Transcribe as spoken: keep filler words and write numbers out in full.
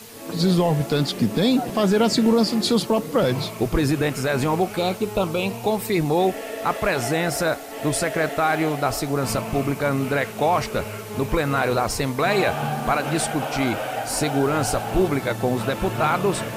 exorbitantes que tem, fazer a segurança dos seus próprios prédios. O presidente Zezinho Albuquerque também confirmou a presença do secretário da Segurança Pública, André Costa, no plenário da Assembleia para discutir segurança pública com os deputados